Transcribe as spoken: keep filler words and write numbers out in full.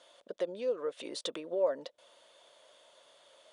but the mule refused to be warned.